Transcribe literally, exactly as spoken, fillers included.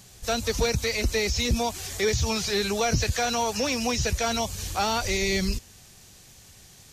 Bastante fuerte este sismo, es un lugar cercano, muy muy cercano a... Eh,